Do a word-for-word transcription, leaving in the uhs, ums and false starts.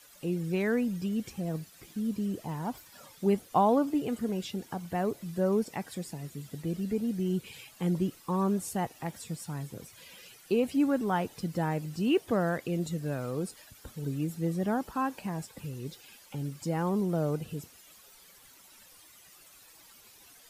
a very detailed P D F with all of the information about those exercises, the Bitty Bitty Bee and the onset exercises. If you would like to dive deeper into those, please visit our podcast page and download his